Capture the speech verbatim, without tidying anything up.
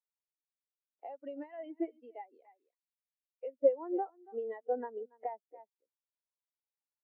El primero dice Jiraiya. El segundo, Minato Namikaze.